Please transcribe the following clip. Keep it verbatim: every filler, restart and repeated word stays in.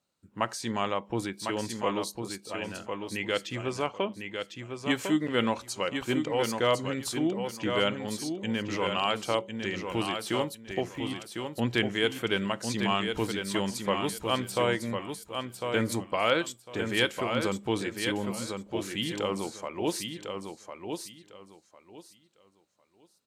Maximaler Positionsverlust, Positionsverlust ist eine negative Sache. Negative Sache. Hier fügen wir noch zwei Printausgaben hinzu, die werden uns in dem Journal-Tab den Positionsprofit und den Wert für den maximalen Positionsverlust anzeigen, denn sobald der Wert für unseren Positionsprofit, also Verlust,